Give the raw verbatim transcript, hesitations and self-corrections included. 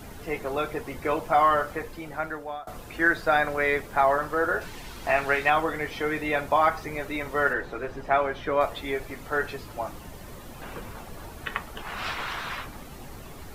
take a look at the GoPower fifteen hundred watt pure sine wave power inverter. And right now we're going to show you the unboxing of the inverter. So this is how it would show up to you if you purchased one.